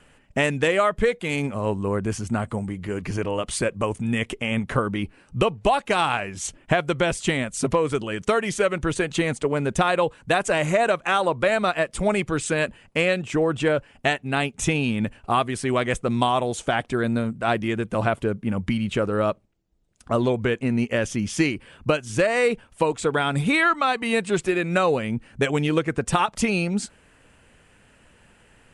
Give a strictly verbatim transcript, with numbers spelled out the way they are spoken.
And they are picking, oh, Lord, this is not going to be good because it'll upset both Nick and Kirby. The Buckeyes have the best chance, supposedly. thirty-seven percent chance to win the title. That's ahead of Alabama at twenty percent and Georgia at nineteen. Obviously, well, I guess the models factor in the idea that they'll have to, you know, beat each other up a little bit in the S E C. But Zay, folks around here might be interested in knowing that when you look at the top teams,